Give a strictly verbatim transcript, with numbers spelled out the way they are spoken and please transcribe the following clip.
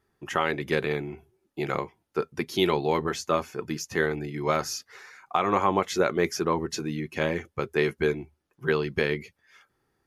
I'm trying to get in, you know, the, the Kino Lorber stuff, at least here in the U S. I don't know how much that makes it over to the U K, but they've been really big.